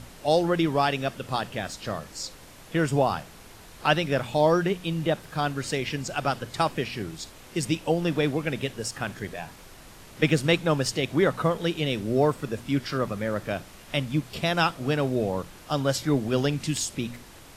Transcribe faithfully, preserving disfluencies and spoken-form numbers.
already riding up the podcast charts. Here's why. I think that hard, in-depth conversations about the tough issues is the only way we're going to get this country back. Because make no mistake, we are currently in a war for the future of America, and you cannot win a war unless you're willing to speak